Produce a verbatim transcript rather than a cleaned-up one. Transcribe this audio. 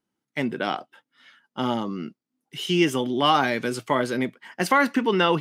ended up. Um, he is alive as far as any, as far as people know.